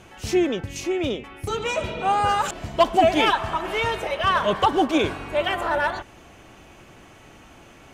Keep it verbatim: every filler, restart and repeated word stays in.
취미, 취미. 수비? 어. 떡볶이. 제가, 강지윤 제가. 어, 떡볶이. 제가 잘하는.